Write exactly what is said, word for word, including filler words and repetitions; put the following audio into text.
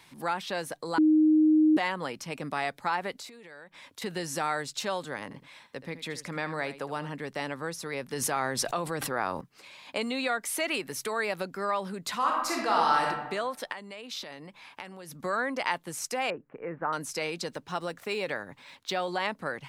Russia's family taken by a private tutor to the Tsar's children. The pictures commemorate the one hundredth anniversary of the Tsar's overthrow. In New York City, the story of a girl who talked to God, built a nation, and was burned at the stake is on stage at the Public Theater. Joe Lampert